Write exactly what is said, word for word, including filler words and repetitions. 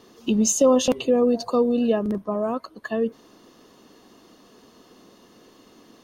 Ibi se wa Shakira witwa William Mebarak akaba